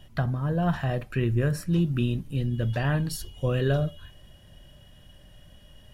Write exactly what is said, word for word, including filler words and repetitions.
Tamala had previously been in the bands Oiler,